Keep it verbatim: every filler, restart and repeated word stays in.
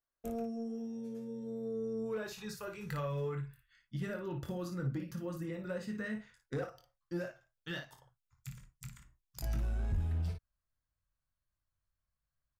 Ooh, that shit is fucking cold. You hear that little pause in the beat towards the end of that shit there? Yeah, yeah, yeah.